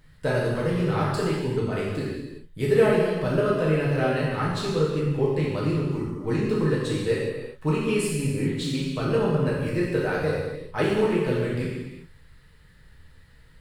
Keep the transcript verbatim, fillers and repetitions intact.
தனது படையின் ஆற்றலை கொண்டு மறைத்து எதிராளியை பல்லவ தலைநகரான காஞ்சிபுரத்தின் கோட்டை மதிலுக்குள் ஒளிந்து கொள்ளச் செய்த புலிகேசியின் எழுச்சியை பல்லவ மன்னர் எதிர்த்ததாக ஐஹோலே கல்வெட்டில்